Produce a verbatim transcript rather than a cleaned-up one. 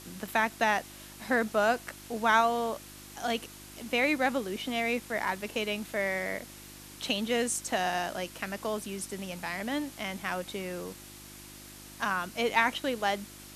the fact that her book, while like very revolutionary for advocating for changes to like chemicals used in the environment and how to, um, it actually led